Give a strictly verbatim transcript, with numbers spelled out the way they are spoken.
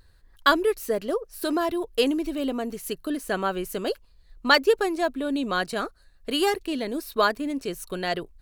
అమృత్సర్లో సుమారు ఎనిమిది వేల మంది సిక్కులు సమావేశమై, మధ్య పంజాబ్లోని మాఝా, రియార్కీలను స్వాధీనం చేసుకున్నారు.